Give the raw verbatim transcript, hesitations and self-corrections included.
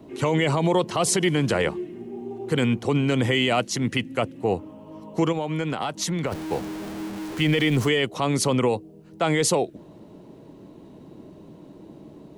경외함으로 다스리는 자여, 그는 돋는 해의 아침 빛 같고 구름 없는 아침 같고 비 내린 후에 광선으로 땅에서